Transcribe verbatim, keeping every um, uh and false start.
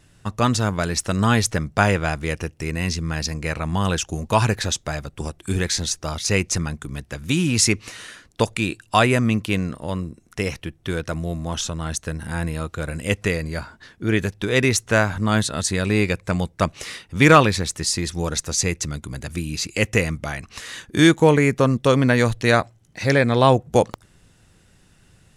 Kansainvälistä naisten päivää vietettiin ensimmäisen kerran maaliskuun kahdeksas päivä tuhatyhdeksänsataaseitsemänkymmentäviisi. Toki aiemminkin on tehty työtä muun muassa naisten äänioikeuden eteen ja yritetty edistää naisasialiikettä, mutta virallisesti siis vuodesta seitsemänkymmentäviisi eteenpäin. Y K-liiton toiminnanjohtaja Helena Laukko,